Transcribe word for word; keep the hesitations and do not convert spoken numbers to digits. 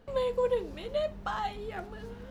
ทำไมกูถึงไม่ได้ไปอ่ะมึง